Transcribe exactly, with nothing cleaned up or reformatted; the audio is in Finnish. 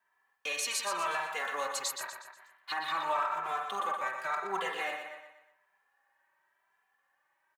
Ei siis halua lähteä Ruotsista. Hän haluaa anoa turvapaikkaa uudelleen